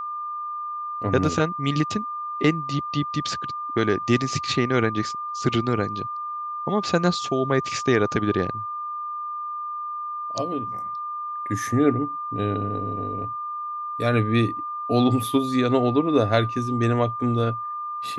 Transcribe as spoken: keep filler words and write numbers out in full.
Ya da Anladım. sen milletin en deep deep deep secret böyle derin sik- şeyini öğreneceksin. Sırrını öğreneceksin. Ama senden soğuma etkisi de yaratabilir yani. Abi düşünüyorum. Ee, yani bir olumsuz yanı olur da herkesin benim hakkımda